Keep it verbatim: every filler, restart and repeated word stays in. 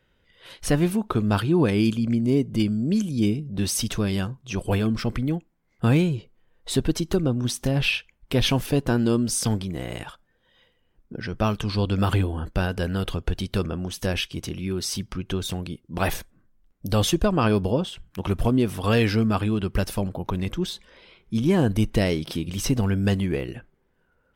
Savez-vous que Mario a éliminé des milliers de citoyens du royaume champignon? Oui, ce petit homme à moustache cache en fait un homme sanguinaire. Je parle toujours de Mario, hein, pas d'un autre petit homme à moustache qui était lui aussi plutôt sanguinaire. Bref. Dans Super Mario Bros, donc le premier vrai jeu Mario de plateforme qu'on connaît tous, il y a un détail qui est glissé dans le manuel.